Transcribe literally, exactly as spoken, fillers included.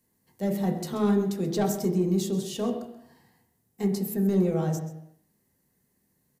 They've had time to adjust to the initial shock and to familiarise